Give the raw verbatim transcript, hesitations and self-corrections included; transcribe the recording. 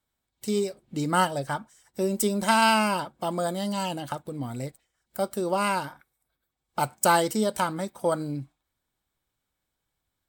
ที่ดีมากเลยครับคือจริงๆถ้าประเมินง่ายๆนะครับคุณหมอเล็กก็คือว่าปัจจัยที่จะทำให้คน